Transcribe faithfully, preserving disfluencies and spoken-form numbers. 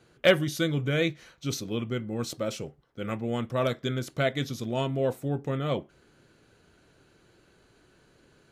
Every single day, just a little bit more special. The number one product in this package is a Lawnmower four point oh.